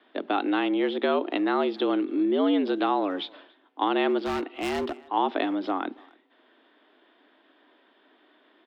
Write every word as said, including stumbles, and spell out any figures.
about nine years ago, and now he's doing millions of dollars on Amazon and off Amazon.